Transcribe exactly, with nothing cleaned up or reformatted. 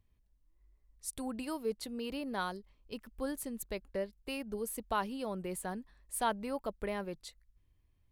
Studio ਵਿਚ ਮੇਰੇ ਨਾਲ ਇਕ ਪੁਲਸ-ਇੰਸਪੈਕਟਰ ਤੇ ਦੋ ਸਿਪਾਹੀ ਆਉਂਦੇ ਸਨ, ਸਾਦਿਓ ਕੱਪੜਿਆਂ ਵਿਚ.